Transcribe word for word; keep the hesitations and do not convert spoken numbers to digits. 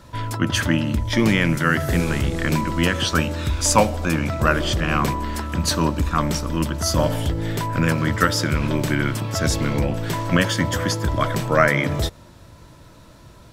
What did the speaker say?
which we julienne very thinly, and we actually salt the radish down until it becomes a little bit soft, and then we dress it in a little bit of sesame oil, and we actually twist it like a braid.